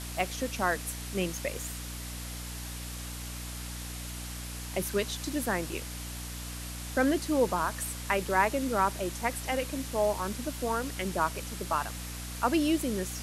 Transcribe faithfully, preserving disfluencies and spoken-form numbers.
Extra Charts namespace. I switch to Design View. From the toolbox, I drag and drop a text edit control onto the form and dock it to the bottom. I'll be using this